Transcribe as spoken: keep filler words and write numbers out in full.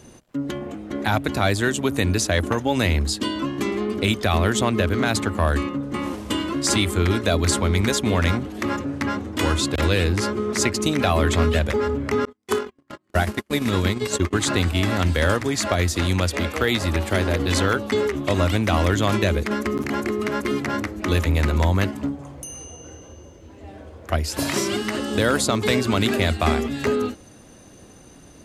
Appetizers with indecipherable names. eight dollars on debit MasterCard. Seafood that was swimming this morning, or still is, sixteen dollars on debit. Practically mooing, super stinky, unbearably spicy, you must be crazy to try that dessert, eleven dollars on debit. Living in the moment, priceless. There are some things money can't buy.